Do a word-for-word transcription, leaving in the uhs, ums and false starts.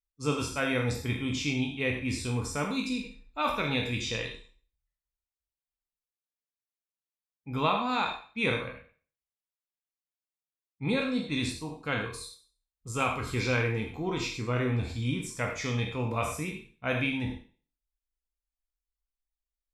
За достоверность приключений и описываемых событий автор не отвечает. Глава первая. Мерный перестук колес. Запахи жареной курочки, вареных яиц, копченой колбасы, обильных